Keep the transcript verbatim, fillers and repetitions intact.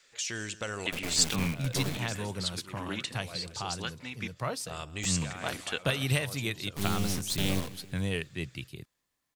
textures, better if you still you didn't have organised crime taking part in the, in the process. Um, new Sky, mm. but you'd have to get pharmacists involved, and they're they're dickheads.